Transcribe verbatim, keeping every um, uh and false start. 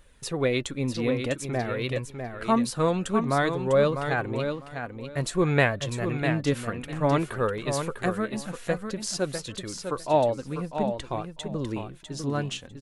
her way to India, gets married, comes home to admire the Royal Academy, and to imagine that an indifferent prawn curry is forever an effective substitute for all that we have been taught to believe is luncheon.